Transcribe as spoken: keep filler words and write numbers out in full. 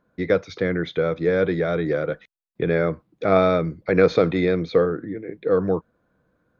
You got the standard stuff, yada, yada, yada. You know, um, I know some D Ms are, you know, are more